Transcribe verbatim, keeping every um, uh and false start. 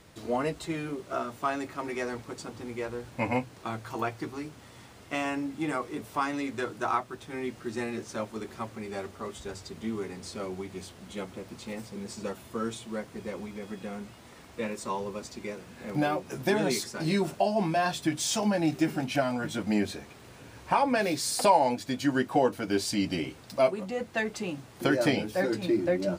wanted to uh, finally come together and put something together mm-hmm. uh, collectively. And, you know, it finally, the, the opportunity presented itself with a company that approached us to do it. And so we just jumped at the chance. And this is our first record that we've ever done that it's all of us together. And now, there's, really you've all mastered so many different genres of music. How many songs did you record for this C D? Uh, we did thirteen. thirteen. Yeah, thirteen. thirteen. thirteen yeah.